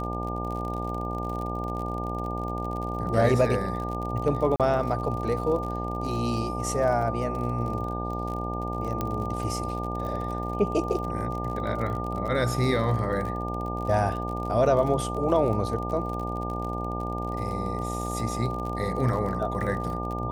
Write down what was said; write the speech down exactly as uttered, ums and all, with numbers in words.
Y ahí para que esté un poco más, más complejo y, y sea bien, bien difícil. Claro, ahora sí, vamos a ver. Ya, ahora vamos uno a uno, ¿cierto? Eh, sí, sí, eh, uno a uno, ya. Correcto.